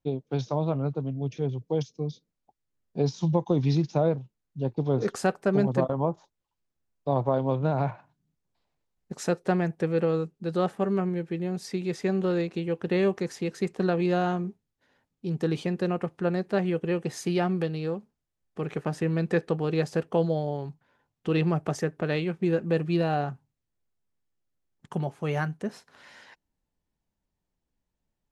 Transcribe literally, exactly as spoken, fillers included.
que pues estamos hablando también mucho de supuestos. Es un poco difícil saber, ya que pues, como Exactamente, sabemos, no sabemos nada. exactamente, pero de todas formas mi opinión sigue siendo de que yo creo que si existe la vida inteligente en otros planetas, yo creo que sí han venido, porque fácilmente esto podría ser como turismo espacial para ellos, vida- ver vida como fue antes.